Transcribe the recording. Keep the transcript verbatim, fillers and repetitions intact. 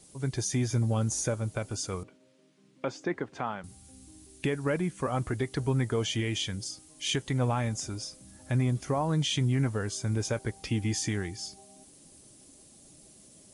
into Season one's seventh episode. A Stick of Time. Get ready for unpredictable negotiations, shifting alliances, and the enthralling Shin universe in this epic T V series.